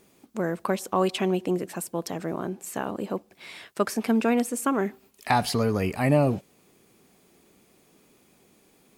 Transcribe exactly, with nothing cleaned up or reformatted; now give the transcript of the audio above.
we're, of course, always trying to make things accessible to everyone. So we hope folks can come join us this summer. Absolutely. I know